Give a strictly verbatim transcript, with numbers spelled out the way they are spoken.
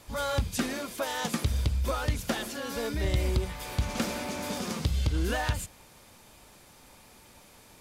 Run too fast, but he's faster than me. Last